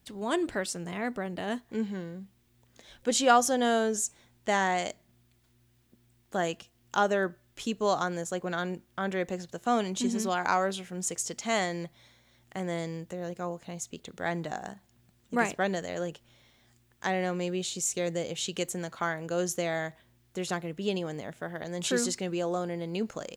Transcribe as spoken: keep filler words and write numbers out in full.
one person there, Brenda. Mm-hmm. But she also knows that, like, other people on this, like, when An- Andrea picks up the phone and she mm-hmm. says, well, our hours are from six to ten, and then they're like, oh, well, can I speak to Brenda? Like, right. Is Brenda there? Like, I don't know, maybe she's scared that if she gets in the car and goes there, there's not going to be anyone there for her, and then True. She's just going to be alone in a new place.